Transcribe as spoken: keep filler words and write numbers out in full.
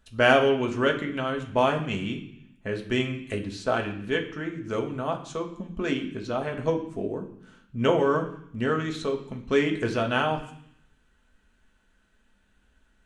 This battle was recognized by me as being a decided victory, though not so complete as I had hoped for, nor nearly so complete as I now